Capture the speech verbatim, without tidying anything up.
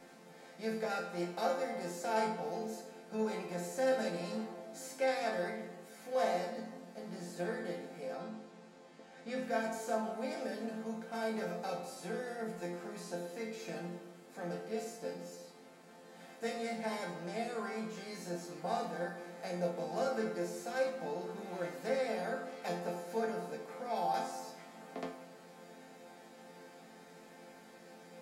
You've got the other disciples who in Gethsemane scattered, fled, and deserted him. You've got some women who kind of observed the crucifixion from a distance. Then you have Mary, Jesus' mother, and the beloved disciple who were there at the foot of the cross.